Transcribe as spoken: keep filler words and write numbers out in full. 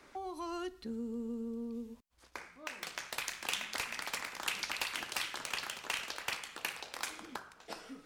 Au retour.